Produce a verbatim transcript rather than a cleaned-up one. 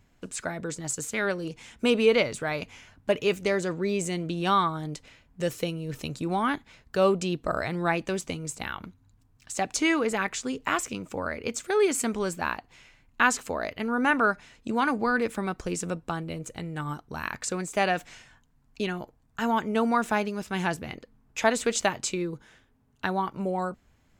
subscribers necessarily. Maybe it is, right? But if there's a reason beyond the thing you think you want, go deeper and write those things down. Step two is actually asking for it. It's really as simple as that. Ask for it. And remember, you want to word it from a place of abundance and not lack. So instead of, you know, I want no more fighting with my husband, try to switch that to, I want more